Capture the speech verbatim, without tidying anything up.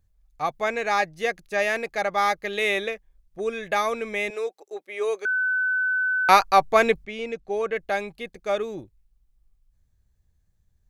अपन राज्यक चयन करबाक लेल पुल डाउन मेनूक उपयोग करू आ अपन पिन कोड टङ्कित करू।